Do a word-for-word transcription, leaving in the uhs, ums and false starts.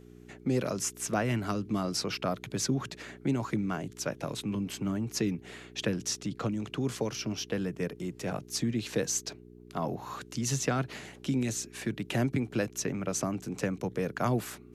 Mehr als zweieinhalb Mal so stark besucht wie noch im Mai zweitausendneunzehn, stellt die Konjunkturforschungsstelle der E T H Zürich fest. Auch dieses Jahr ging es für die Campingplätze im rasanten Tempo bergauf.